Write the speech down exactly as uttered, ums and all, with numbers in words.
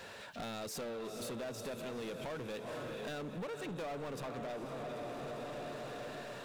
Uh, so, so that's definitely a part of it. Um, one other thing, though, I want to talk about